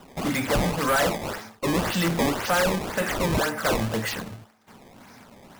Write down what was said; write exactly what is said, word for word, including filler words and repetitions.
he began to write initially for science fiction and science fiction.